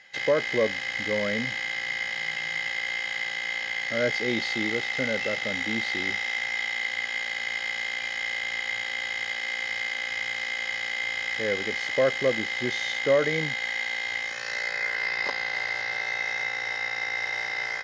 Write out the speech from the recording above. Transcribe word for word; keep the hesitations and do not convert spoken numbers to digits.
spark plug going. Now that's A C. Let's turn that back on D C. There, we get the spark plug is just starting.